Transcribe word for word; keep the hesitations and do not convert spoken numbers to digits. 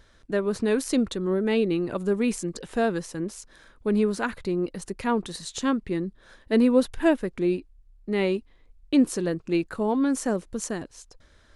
There was no symptom remaining of the recent effervescence when he was acting as the Countess's champion, and he was perfectly, nay, insolently calm and self-possessed.